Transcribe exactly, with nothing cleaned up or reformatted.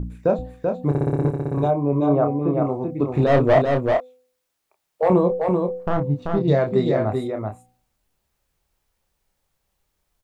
Annemin yaptığı bir nohutlu pilav var. Onu onu hiçbir yerde yemez.